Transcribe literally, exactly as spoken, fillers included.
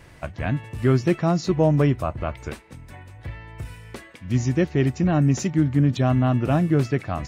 Gözde Kansu bombayı patlattı. Dizide Ferit'in annesi Gülgün'ü canlandıran Gözde Kansu,